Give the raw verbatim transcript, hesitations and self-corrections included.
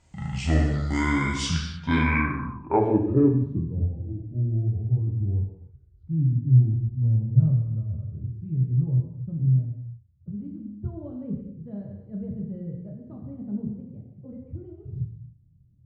som eh, sitter alltså ett hemskt idag och, och har då skrivit ihop någon jävla segellåt som är alltså det är så dåligt, jag vet inte, det saknar nästan motstycke. Ordet cringe